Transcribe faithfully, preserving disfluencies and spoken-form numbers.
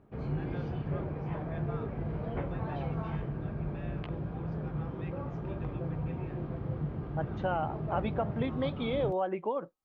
अच्छा, अभी कंप्लीट नहीं किए वो वाली कोर्स?